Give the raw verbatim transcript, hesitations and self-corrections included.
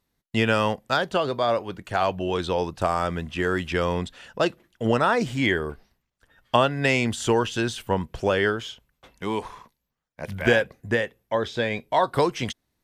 You know, I talk about it with the Cowboys all the time and Jerry Jones. Like, when I hear unnamed sources from players Ooh, that's bad. that that are saying our coaching